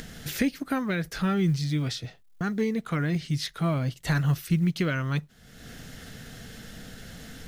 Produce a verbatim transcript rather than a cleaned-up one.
فکر میکنم برای تو هم اینجوری باشه. من بین کارهای هیچکاک تنها فیلمی که برای من